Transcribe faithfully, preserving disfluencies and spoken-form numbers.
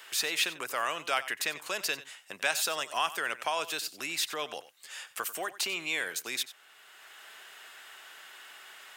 Conversation with our own Doctor Tim Clinton and best-selling author and apologist Lee Strobel. For fourteen years, Lee